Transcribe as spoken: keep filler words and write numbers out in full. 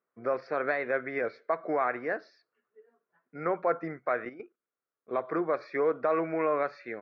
del Servei de Vies Pecuàries no pot impedir l'aprovació de l'homologació.